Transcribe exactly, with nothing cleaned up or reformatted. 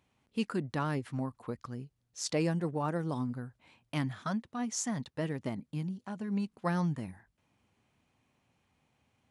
He could dive more quickly, stay underwater longer, and hunt by scent better than any other meek ground there.